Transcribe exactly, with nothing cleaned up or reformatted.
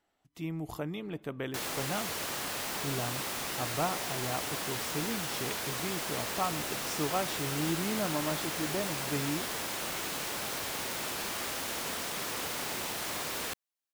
תהיו מוכנים לקבל את פניו. אולם הבא היה אותו סלים שהביא איתו הפעם את הבשורה שהעניינה ממש את ליבנו, והיא